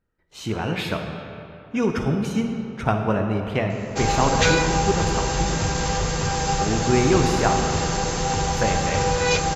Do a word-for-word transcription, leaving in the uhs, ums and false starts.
洗完了手，又重新穿过了那片被烧得黑乎乎的草地。乌龟又笑了：狒狒，